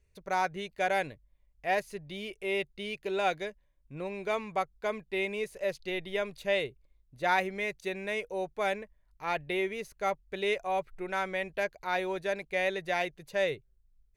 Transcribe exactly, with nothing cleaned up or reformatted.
प्राधिकरण, एस.डी.ए.टी'क लग Nungambakkam tennis stadium छै, जाहिमे चेन्नइ ओपन आ डेविस कप प्ले ऑफ टूर्नामेन्टक आयोजन कयल जाइत छै।